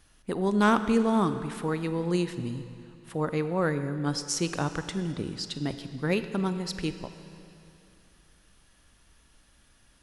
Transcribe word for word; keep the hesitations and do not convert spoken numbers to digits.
It will not be long before you will leave me, for a warrior must seek opportunities to make him great among his people.